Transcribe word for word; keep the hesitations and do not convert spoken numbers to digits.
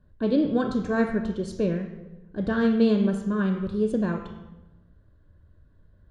I didn't want to drive her to despair. A dying man must mind what he is about.